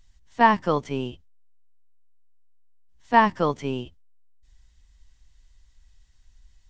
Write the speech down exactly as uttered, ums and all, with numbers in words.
faculty, faculty.